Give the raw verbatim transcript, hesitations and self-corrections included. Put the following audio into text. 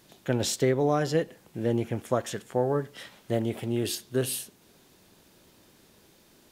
going to stabilize it. Then you can flex it forward. Then you can use this